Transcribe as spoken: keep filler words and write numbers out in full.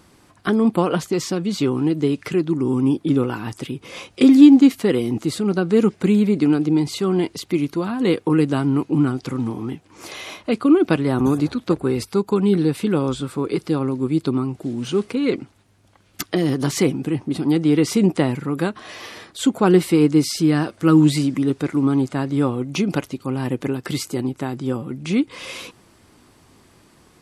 hanno un po' la stessa visione dei creduloni idolatri. E gli indifferenti sono davvero privi di una dimensione spirituale o le danno un altro nome? Ecco, noi parliamo di tutto questo con il filosofo e teologo Vito Mancuso, che eh, da sempre, bisogna dire, si interroga su quale fede sia plausibile per l'umanità di oggi, in particolare per la cristianità di oggi,